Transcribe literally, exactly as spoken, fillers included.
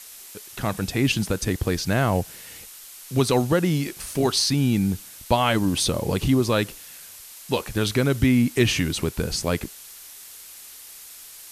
confrontations that take place now was already foreseen by Rousseau. Like, he was like, look, there's going to be issues with this. Like,